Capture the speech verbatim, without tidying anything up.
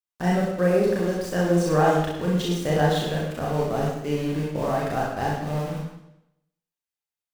I am afraid Calypso was right when she said I should have trouble by sea before I got back home.